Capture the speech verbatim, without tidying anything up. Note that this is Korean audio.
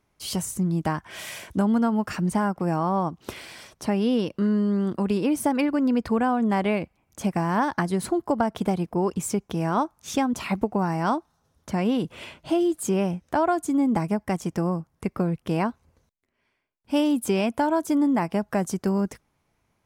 주셨습니다. 너무너무 감사하고요. 저희 음 우리 일삼일구 님이 돌아올 날을 제가 아주 손꼽아 기다리고 있을게요. 시험 잘 보고 와요. 저희 헤이즈의 떨어지는 낙엽까지도 듣고 올게요. 헤이즈의 떨어지는 낙엽까지도 듣고